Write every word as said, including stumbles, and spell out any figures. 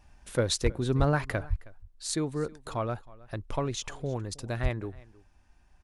First stick was a Malacca, silver at the collar and polished horn as to the handle.